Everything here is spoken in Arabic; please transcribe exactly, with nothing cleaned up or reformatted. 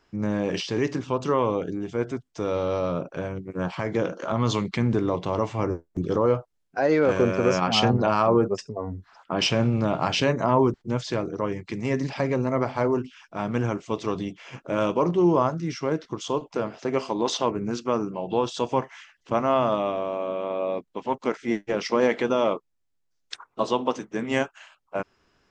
أنا اشتريت الفترة اللي فاتت آه، آه، حاجة أمازون كندل لو تعرفها للقراية. ايوه، كنت آه، بسمع عشان عنها كنت أعود بسمع عنها. عشان عشان أعود نفسي على القراية. يمكن هي دي الحاجة اللي أنا بحاول أعملها الفترة دي. آه، برضو عندي شوية كورسات محتاج أخلصها بالنسبة لموضوع السفر. فأنا آه، بفكر فيها شوية كده، أظبط الدنيا